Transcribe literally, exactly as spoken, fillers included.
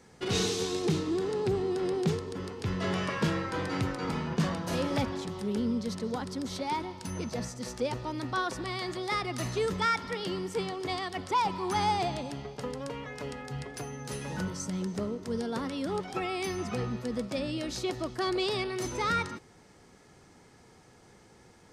To watch them shatter, you're just a step on the boss man's ladder, but you got dreams he'll never take away. You're in the same boat with a lot of your friends, waiting for the day your ship will come in and the tide